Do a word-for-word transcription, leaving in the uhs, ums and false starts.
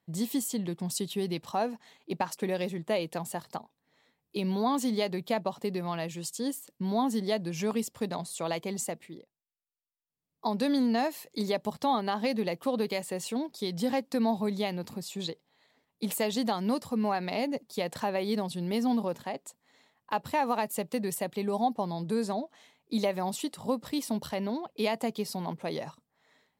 difficile de constituer des preuves et parce que le résultat est incertain. Et moins il y a de cas portés devant la justice, moins il y a de jurisprudence sur laquelle s'appuyer. En deux mille neuf, il y a pourtant un arrêt de la Cour de cassation qui est directement relié à notre sujet. Il s'agit d'un autre Mohamed qui a travaillé dans une maison de retraite. Après avoir accepté de s'appeler Laurent pendant deux ans, il avait ensuite repris son prénom et attaqué son employeur.